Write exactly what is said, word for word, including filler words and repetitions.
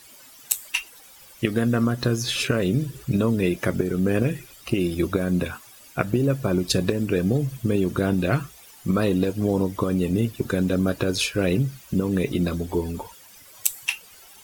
Uganda Martyrs Shrine nonge i kabedo mene ki Uganda. Abila pa lucaden remo me Uganda ma ileb mono gonye ni Uganda Martyrs Shrine nonge i Namugongo.